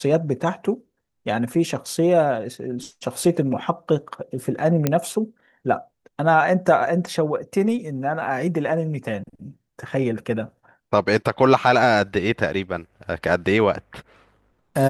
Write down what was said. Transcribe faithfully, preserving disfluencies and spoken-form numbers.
الشخصيات بتاعته. يعني في شخصية، شخصية المحقق في الأنمي نفسه، لا، أنا أنت أنت شوقتني إن أنا أعيد الأنمي تاني. تخيل كده. طب انت كل حلقة قد ايه تقريبا؟ قد ايه وقت؟